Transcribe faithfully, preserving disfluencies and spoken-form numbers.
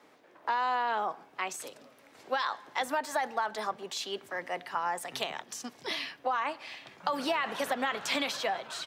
Oh, I see. Well, as much as I'd love to help you cheat for a good cause, I can't. Why? Oh, yeah, because I'm not a tennis judge.